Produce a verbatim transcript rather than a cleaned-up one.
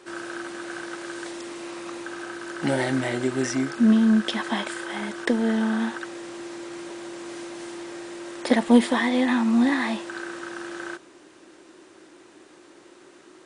Non è meglio così. Minchia, fa effetto però. Ce la puoi fare, Ramo, dai.